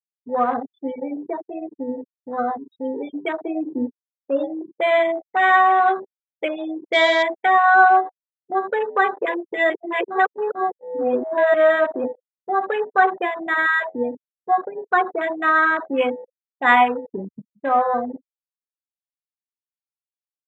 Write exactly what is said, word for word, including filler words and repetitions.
我是小飞机，我是小飞机，飞得高，飞得高。我会滑向这里，我会滑向那边，我会滑向那边，我会滑向那边，在天空中。